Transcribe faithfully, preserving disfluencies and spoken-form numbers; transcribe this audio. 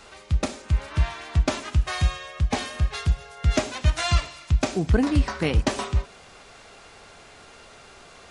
U prvih pet.